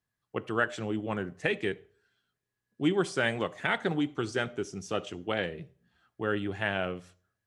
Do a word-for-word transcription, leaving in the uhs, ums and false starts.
what direction we wanted to take it, we were saying, look, how can we present this in such a way where you have